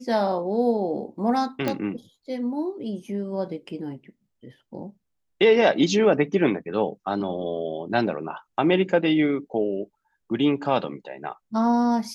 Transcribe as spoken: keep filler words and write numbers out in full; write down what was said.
ザをもらったとうんうん。しても移住はできないってことですか？いやいや、移住はできるんだけど、あのーなんだろうな。アメリカでいう、こう、グリーンカードみたいな、ああー、